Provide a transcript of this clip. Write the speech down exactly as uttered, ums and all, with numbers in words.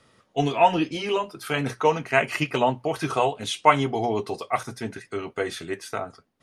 Onder andere Ierland, het Verenigd Koninkrijk, Griekenland, Portugal en Spanje behoren tot de achtentwintig Europese lidstaten.